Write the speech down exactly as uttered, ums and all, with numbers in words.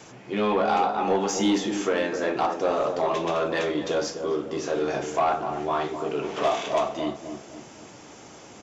You know, I'm overseas with friends, and after a tournament, then we just go decide to have fun, unwind, go to the club, party.